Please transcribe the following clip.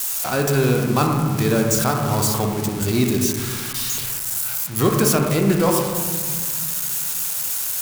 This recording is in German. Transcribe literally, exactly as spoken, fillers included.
alte Mann, der da ins Krankenhaus kommt, mit ihm redet, wirkt es am Ende doch